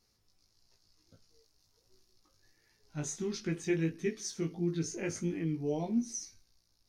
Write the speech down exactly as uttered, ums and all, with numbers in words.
Hast du spezielle Tipps für gutes Essen in Worms?